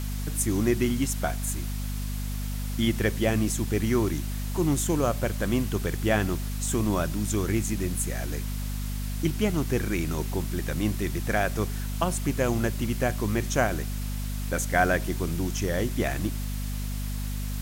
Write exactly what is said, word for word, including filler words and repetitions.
degli spazi. I tre piani superiori, con un solo appartamento per piano, sono ad uso residenziale. Il piano terreno, completamente vetrato, ospita un'attività commerciale. La scala che conduce ai piani